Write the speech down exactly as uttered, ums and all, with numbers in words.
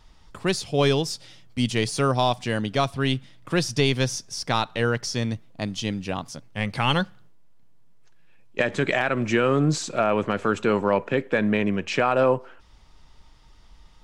Chris Hoyles, B J Surhoff, Jeremy Guthrie, Chris Davis, Scott Erickson, and Jim Johnson. And Connor? Yeah, I took Adam Jones uh, with my first overall pick, then Manny Machado,